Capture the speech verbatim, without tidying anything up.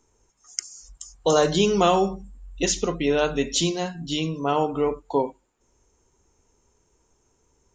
La Jing Mao es propiedad de China Jing Mao Group Co.